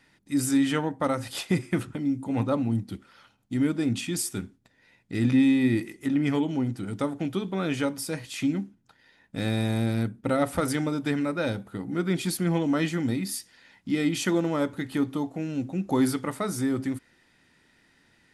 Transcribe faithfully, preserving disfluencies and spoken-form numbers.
Exige é uma parada que vai me incomodar muito. E o meu dentista, ele, ele me enrolou muito. Eu tava com tudo planejado certinho, é, para fazer uma determinada época. O meu dentista me enrolou mais de um mês, e aí chegou numa época que eu tô com, com coisa pra fazer. Eu tenho